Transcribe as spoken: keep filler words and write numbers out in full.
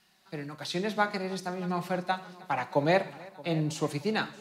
pero en ocasiones va a querer esta misma oferta para comer en su oficina